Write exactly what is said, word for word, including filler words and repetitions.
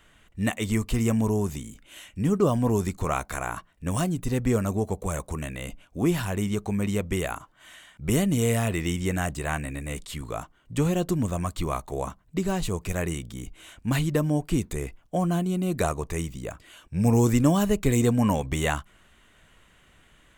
na ĩgĩũkĩria mũrũthi. Nĩ ũndũ wa mũrũthi kũrakara, nĩ wanyitire mbĩya na guoko kwayo kũnene, wĩharĩirie kũmeria mbĩya. Mbĩya nĩ yeyarĩrĩirie na njĩra nene na ĩkiuga, njohera tu mũthamaki wakwa, ndigacokera rĩngĩ, mahinda mokĩte, ona niĩ nĩ ngagũteithia. Mũrũthi nĩ wathekereire mũno mbĩya.